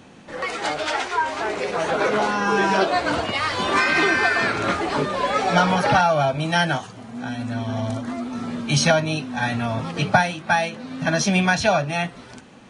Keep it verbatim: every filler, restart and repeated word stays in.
マンモスパワーはみんなの、あの一緒にあのいっぱいいっぱい楽しみましょうね。